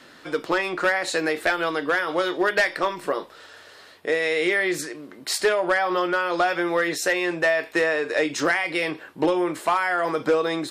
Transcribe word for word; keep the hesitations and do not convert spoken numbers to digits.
The plane crashed and they found it on the ground. Where, where'd that come from? Uh, here he's still around on nine eleven where he's saying that uh, a dragon blowing fire on the buildings